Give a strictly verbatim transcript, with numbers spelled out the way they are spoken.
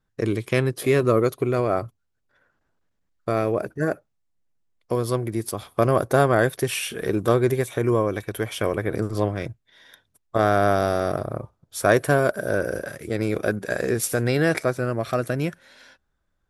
اللي كانت فيها الدرجات كلها واقعة. فوقتها هو نظام جديد صح، فأنا وقتها ما عرفتش الدرجة دي كانت حلوة ولا كانت وحشة ولا كان ايه نظامها يعني. ف ساعتها آه، يعني قد- استنينا، طلعت انا مرحلة تانية.